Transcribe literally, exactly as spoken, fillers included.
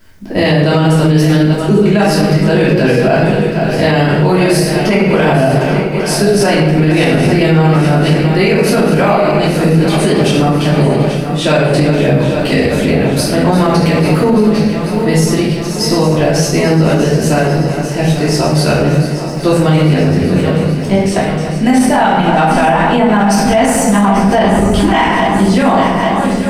Eh, där man nästan blir som en uggla som tittar ut där ute. Eh, och just tänk på det här, studsa inte med benen, för en annan övning. Det är också bra för trafik som man kan köra tyngre och fler. Men om man tycker att det är coolt med strikt ståpress, det är ändå en lite så här häftig sak, så då får man inte hjälpa till det. Exakt. Nästa övning då, Klara, enarmspress med handen på knä. Ja.